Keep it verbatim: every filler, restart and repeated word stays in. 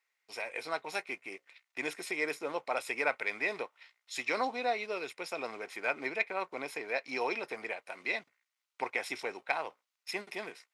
O sea, es una cosa que, que tienes que seguir estudiando para seguir aprendiendo. Si yo no hubiera ido después a la universidad, me hubiera quedado con esa idea y hoy lo tendría también, porque así fue educado. ¿Sí entiendes?